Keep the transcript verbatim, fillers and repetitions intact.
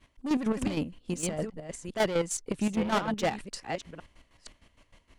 "Leave it with me," he said. "That is, if you do not object."